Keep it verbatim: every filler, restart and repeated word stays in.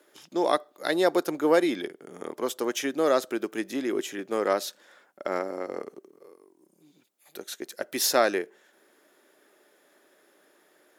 Ну, а, они об этом говорили, просто в очередной раз предупредили, в очередной раз, э, так сказать, описали